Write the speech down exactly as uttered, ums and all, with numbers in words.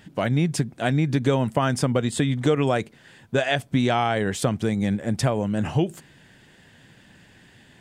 I need to I need to go and find somebody. So you'd go to like the F B I or something and, and tell them and hope.